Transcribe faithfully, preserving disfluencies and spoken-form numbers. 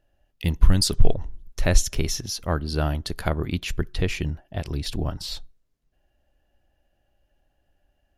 In principle, test cases are designed to cover each partition at least once.